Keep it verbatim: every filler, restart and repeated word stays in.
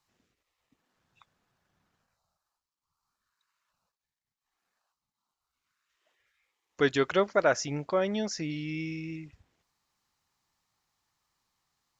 Pues yo creo que para cinco años sí,